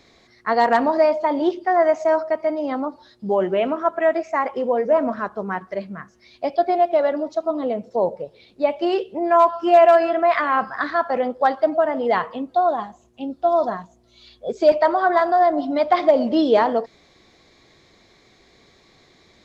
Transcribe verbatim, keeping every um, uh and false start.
Agarramos de esa lista de deseos que teníamos, volvemos a priorizar y volvemos a tomar tres más. Esto tiene que ver mucho con el enfoque. Y aquí no quiero irme a, ajá, pero ¿en cuál temporalidad? En todas, en todas. Si estamos hablando de mis metas del día, lo